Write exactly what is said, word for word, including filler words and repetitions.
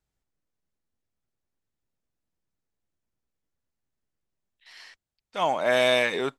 Então, é, eu